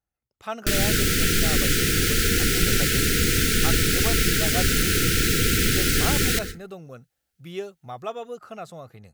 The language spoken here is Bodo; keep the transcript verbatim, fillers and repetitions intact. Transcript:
फानग्राया जोंजों जाबायदि रोखोमै आखु देखायदों, आं जोबोद रागा जोंदों। जों मा बुंगासिनो दंमोन बियो माब्लाबाबो खोनासङाखैनो।